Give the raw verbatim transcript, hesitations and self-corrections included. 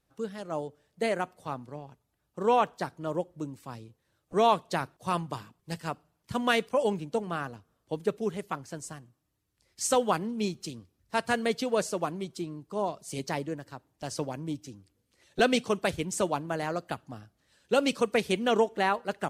เพื่อให้เราได้รับความรอดรอดจากนรกบึงไฟรอดจากความบาปนะครับทำไมพระองค์ถึงต้องมาล่ะผมจะพูดให้ฟังสั้นๆสวรรค์มีจริงถ้าท่านไม่เชื่อว่าสวรรค์มีจริงก็เสียใจด้วยนะครับแต่สวรรค์มีจริงแล้วมีคนไปเห็นสวรรค์มาแล้วแล้วกลับมาแล้วมีคนไปเห็นนรกแล้วแล้วกลับ